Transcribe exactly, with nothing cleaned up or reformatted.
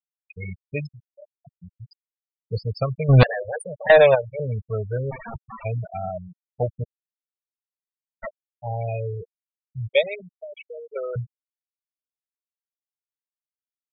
This is something that I wasn't planning on doing for a very long time. Um, hopefully, I banged my shoulder